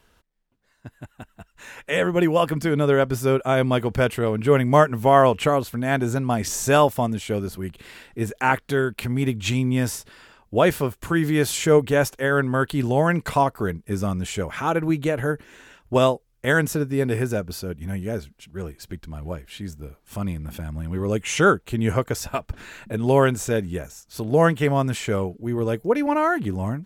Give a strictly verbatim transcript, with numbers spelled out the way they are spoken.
Hey everybody, welcome to another episode. I am Michael Petro, and joining Martin Navarro, Charles Fernandez, and myself on the show this week is actor, comedic genius, wife of previous show guest Aaron Murky. Lauren Cochran is on the show. How did we get her? Well, Aaron said at the end of his episode, you know, you guys should really speak to my wife. She's the funny in the family. And we were like, sure, can you hook us up? And Lauren said yes. So Lauren came on the show. We were like, what do you want to argue, Lauren?